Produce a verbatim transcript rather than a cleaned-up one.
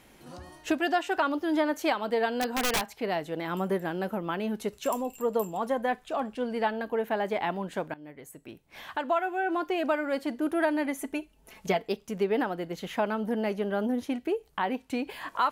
সুপ্রিয় দর্শক, আমন্ত্রণ জানাচ্ছি আমাদের রান্নাঘরের আজকের আয়োজনে। আমাদের রান্নাঘর মানেই হচ্ছে চমকপ্রদ, মজাদার, চটজলদি রান্না করে ফেলা যায় এমন সব রান্নার রেসিপি। আর বরাবরের মতো এবারও রয়েছে দুটো রান্নার রেসিপি, যার একটি দেবেন আমাদের দেশের স্বনামধন্য একজন রন্ধনশিল্পী, আরেকটি